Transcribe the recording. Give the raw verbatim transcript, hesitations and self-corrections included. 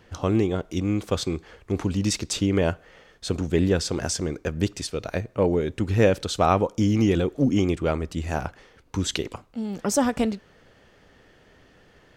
holdninger inden for sådan nogle politiske temaer, som du vælger, som er simpelthen er vigtigst for dig. Og øh, du kan herefter svare, hvor enig eller uenig du er med de her budskaber. Mm, og så har kandidat